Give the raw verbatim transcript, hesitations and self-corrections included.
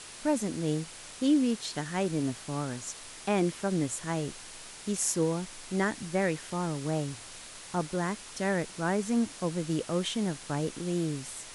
Presently, he reached a height in the forest, and from this height, he saw, not very far away, a black turret rising over the ocean of bright leaves.